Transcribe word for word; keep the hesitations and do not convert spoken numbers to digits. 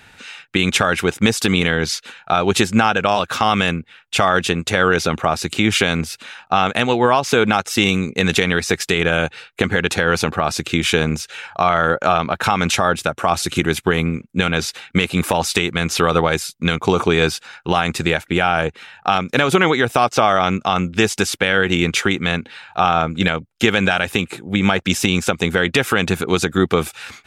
being charged with misdemeanors, uh, which is not at all a common charge in terrorism prosecutions. Um, and what we're also not seeing in the January sixth data compared to terrorism prosecutions are um, a common charge that prosecutors bring, known as making false statements, or otherwise known colloquially as lying to the F B I. Um, and I was wondering what your thoughts are on on this disparity in treatment, um, you know, given that I think we might be seeing something very different if it was a group of